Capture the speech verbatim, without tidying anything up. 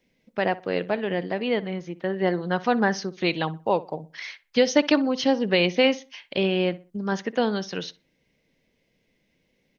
Para poder valorar la vida necesitas de alguna forma sufrirla un poco. Yo sé que muchas veces, eh, más que todo nuestros